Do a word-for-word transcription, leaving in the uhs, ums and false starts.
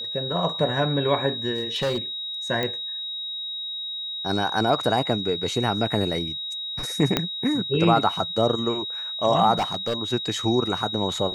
كان ده اكتر هم الواحد شايل ساعتها. انا انا اكتر حاجه كان ب- بشيل همها كان العيد. كنت بقعد ليه؟ احضر له. اه، اه. قاعد احضر له ست شهور لحد ما اوصل